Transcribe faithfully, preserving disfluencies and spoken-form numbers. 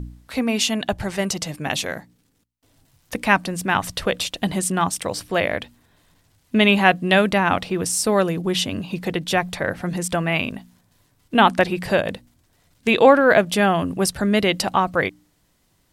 Cremation a preventative measure. The captain's mouth twitched and his nostrils flared. Minnie had no doubt he was sorely wishing he could eject her from his domain. Not that he could. The Order of Joan was permitted to operate